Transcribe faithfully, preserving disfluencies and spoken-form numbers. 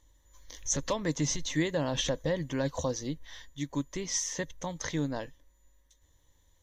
Sa tombe était située dans la chapelle de la Croisée, du côté septentrional.